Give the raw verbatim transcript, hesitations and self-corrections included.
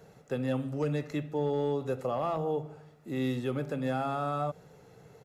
tenía un buen equipo de trabajo y yo me tenía